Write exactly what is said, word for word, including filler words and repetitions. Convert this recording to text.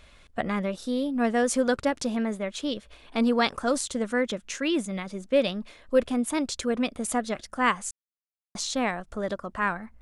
But neither he nor those who looked up to him as their chief, and who went close to the verge of treason at his bidding, would consent to admit the subject class a share of political power.